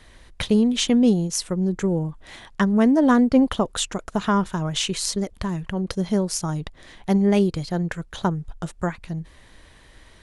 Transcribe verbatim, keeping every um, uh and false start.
clean chemise from the drawer, and when the landing clock struck the half hour she slipped out onto the hillside and laid it under a clump of bracken.